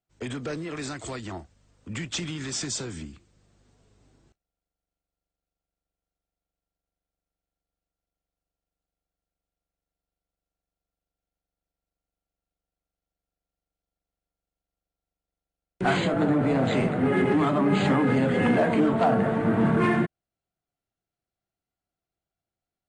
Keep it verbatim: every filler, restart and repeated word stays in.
et de bannir les incroyants, dût-il y laisser sa vie. أعتقد فيها خير، معظم الشعوب فيها خير، لكن القادة